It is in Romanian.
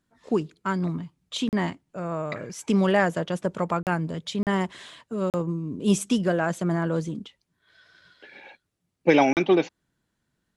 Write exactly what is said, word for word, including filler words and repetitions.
Cui anume? Cine uh, stimulează această propagandă? Cine uh, instigă la asemenea lozinci? Păi la momentul de